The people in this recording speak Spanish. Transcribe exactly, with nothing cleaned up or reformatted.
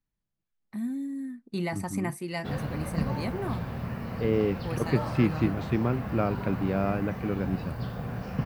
Ah, ¿y las hacen Ujú. así, la- las organiza el gobierno? Eh, ¿O es Creo que algo sí, sí, no privado? estoy mal, la alcaldía es la que lo organiza.